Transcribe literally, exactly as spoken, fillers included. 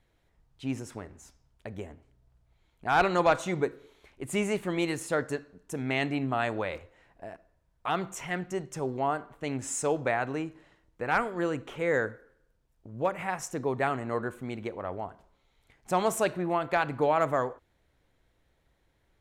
Jesus wins again. Now, I don't know about you, but it's easy for me to start to, demanding my way. Uh, I'm tempted to want things so badly that I don't really care what has to go down in order for me to get what I want. It's almost like we want God to go out of our